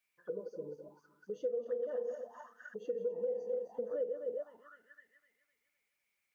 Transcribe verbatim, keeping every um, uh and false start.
Comment c'est vous? Monsieur Van Trincas, monsieur le bourgmestre, ouvrez!